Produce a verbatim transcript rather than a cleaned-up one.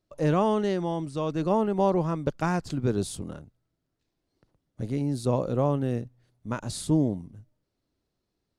زائران امامزادگان ما رو هم به قتل برسونن. مگه این زائران معصوم